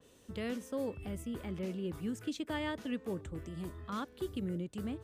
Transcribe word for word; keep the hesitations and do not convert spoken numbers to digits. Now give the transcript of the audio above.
डेढ़ सौ ऐसी एल्डरली अब्यूज की शिकायत रिपोर्ट होती हैं। आपकी कम्युनिटी में